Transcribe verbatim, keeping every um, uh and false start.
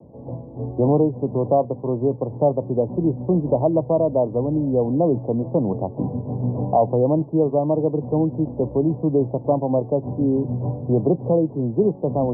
جمهور رئیس د دوطاب د پروژې پر سر د پیدا شوي ستونزې د حل لپاره د ارزونې یو نوی کمیسیون وټاکل او په یمن کې یو ځانمرګه برید کوونکي چې د پولیسو د استخدام په مرکز کې یې برید کړی پنځه ویشت کسان